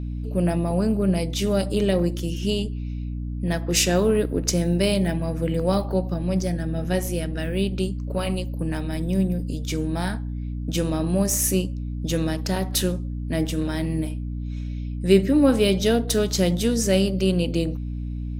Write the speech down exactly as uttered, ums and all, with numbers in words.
kuna mawingu na jua, ila wiki hii na kushauri utembee na mwavuli wako pamoja na mavazi ya baridi, kwani kuna manyunyu Ijumaa, Jumamosi, Jumatatu na Jumanne. Vipimo vya joto cha juu zaidi ni